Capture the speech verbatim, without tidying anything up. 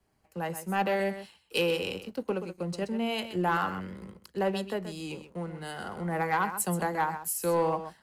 Lives Matter e tutto quello che concerne la, la vita di un, una ragazza, un ragazzo